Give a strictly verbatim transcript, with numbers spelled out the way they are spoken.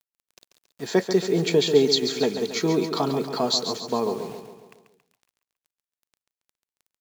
Effective interest rates reflect the true economic cost of borrowing.